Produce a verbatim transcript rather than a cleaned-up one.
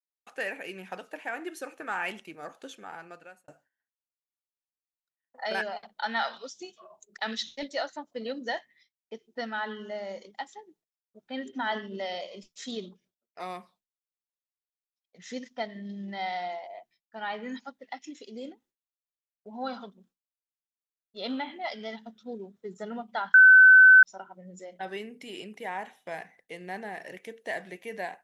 رُحت يعني حديقة الحيوان دي بس رُحت مع عيلتي، ما رُحتش مع المدرسة. ف أيوه، أنا بُصّي، أنا مشكلتي أصلًا في اليوم ده كانت مع ال الأسد وكانت مع ال الفيل. آه. الفيل كان كانوا عايزين نحُط الأكل في إيدينا وهو ياخده، يا إمّا إحنا اللي نحطه له في الزلومة بتاعته بصراحة بالنسبة لي. طَب أنتِ أنتِ عارفة إن أنا ركبت قبل كده